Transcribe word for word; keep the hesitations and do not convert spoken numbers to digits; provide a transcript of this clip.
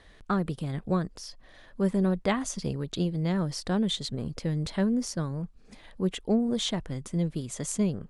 I began at once, with an audacity which even now astonishes me, to intone the song which all the shepherds in Iviza sing.